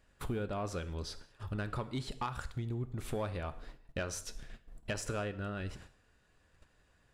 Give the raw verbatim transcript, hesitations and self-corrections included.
früher da sein muss. Und dann komme ich acht Minuten vorher erst, erst rein. Ne? Ich,